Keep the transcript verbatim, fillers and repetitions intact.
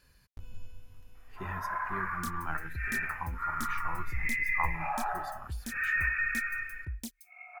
He has appeared on numerous David Homecoming shows and his own Christmas special.